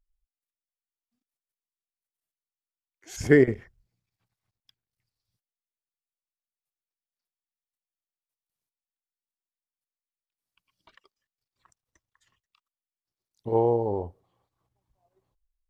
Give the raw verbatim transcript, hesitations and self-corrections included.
Sí, oh,